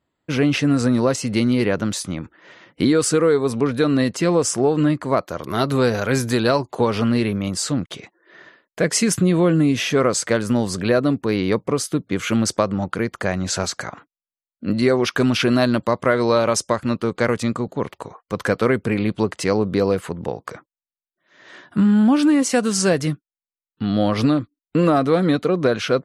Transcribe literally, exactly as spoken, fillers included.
Женщина заняла сиденье рядом с ним. Ее сырое возбужденное тело, словно экватор, надвое разделял кожаный ремень сумки. Таксист невольно еще раз скользнул взглядом по ее проступившим из-под мокрой ткани соскам. Девушка машинально поправила распахнутую коротенькую куртку, под которой прилипла к телу белая футболка. «Можно я сяду сзади?» «Можно. На два метра дальше от